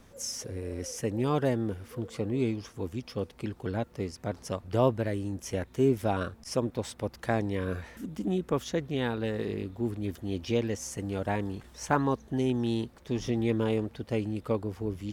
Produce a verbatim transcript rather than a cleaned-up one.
Z seniorem funkcjonuje już w Łowiczu od kilku lat. To jest bardzo dobra inicjatywa. Są to spotkania w dni powszednie, ale głównie w niedzielę z seniorami samotnymi, którzy nie mają tutaj nikogo w Łowiczu.